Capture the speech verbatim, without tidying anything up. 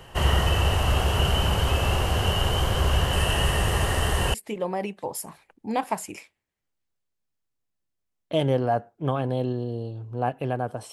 Estilo mariposa. Una fácil. En el, la- no, en el, la, en la natación.